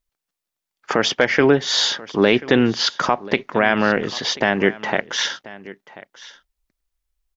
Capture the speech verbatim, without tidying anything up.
For specialists, Layton's Coptic grammar is a standard text.